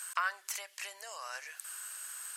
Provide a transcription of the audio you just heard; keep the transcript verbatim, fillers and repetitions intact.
entreprenör,